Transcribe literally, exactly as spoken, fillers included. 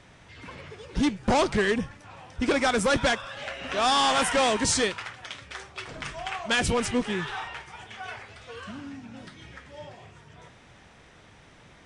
He bunkered. He could have got his life back. Oh, let's go. Good shit. Match one, Spooky.